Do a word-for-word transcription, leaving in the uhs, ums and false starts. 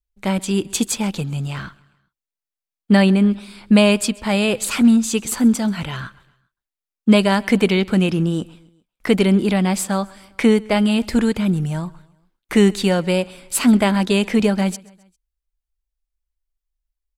까지 지체하겠느냐? 너희는 매 지파에 삼 인씩 선정하라. 내가 그들을 보내리니 그들은 일어나서 그 땅에 두루 다니며 그 기업에 상당하게 그려가지